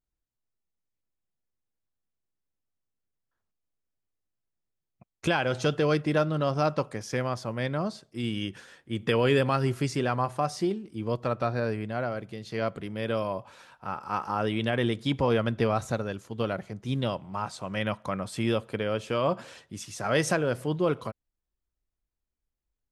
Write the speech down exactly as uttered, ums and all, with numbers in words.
Claro, yo te voy tirando unos datos que sé más o menos y, y te voy de más difícil a más fácil y vos tratás de adivinar a ver quién llega primero a, a- a adivinar el equipo. Obviamente va a ser del fútbol argentino, más o menos conocidos creo yo. Y si sabés algo de fútbol,